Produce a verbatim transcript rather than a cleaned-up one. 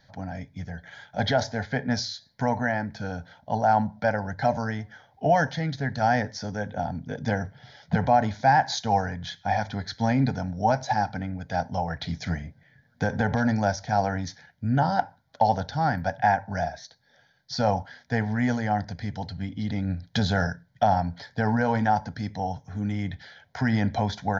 when I either adjust their fitness program to allow better recovery or change their diet so that um, their their body fat storage, I have to explain to them what's happening with that lower T three, that they're burning less calories, not all the time, but at rest. So they really aren't the people to be eating dessert. Um, they're really not the people who need pre and post work